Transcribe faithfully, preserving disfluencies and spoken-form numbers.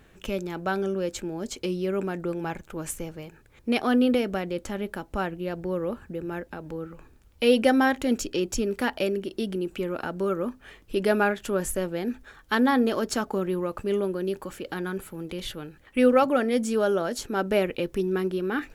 Kenya bang' luech muoch e yiero maduong' mar two seven. Ne onindo e bade tarik apar gi aboro dwe mar aboro. E higa mar twenty eighteen ka en gi higni piero aboro, higa mar two seven, Annan ne ochako riwruok miluongo ni Kofi Annan Foundation. Riwruogno ne jiwo loch maber e piny mangima